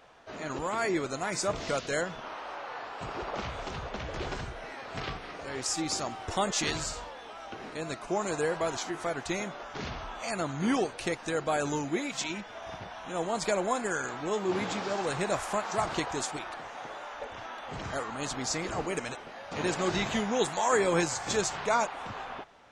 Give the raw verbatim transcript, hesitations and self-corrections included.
And Ryu with a nice uppercut there. There you see some punches in the corner there by the Street Fighter team. And a mule kick there by Luigi. You know, one's got to wonder, will Luigi be able to hit a front drop kick this week? That remains to be seen. Oh, wait a minute. It is no D Q rules. Mario has just got